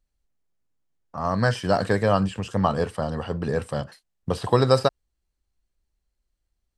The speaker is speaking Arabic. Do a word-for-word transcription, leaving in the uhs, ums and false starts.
اه ماشي، لا كده كده ما عنديش مشكله مع القرفه يعني، بحب القرفه يعني. بس كل ده سهل.